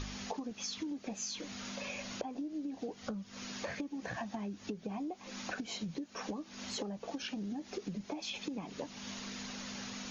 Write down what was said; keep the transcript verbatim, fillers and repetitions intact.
Correction notation. Palais numéro un. Très bon travail égal plus deux points sur la prochaine note de tâche finale.